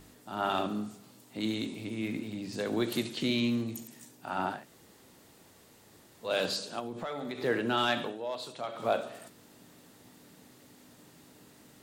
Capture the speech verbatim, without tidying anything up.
Um, he, he he's a wicked king. Uh, blessed. Uh, we probably won't get there tonight, but we'll also talk about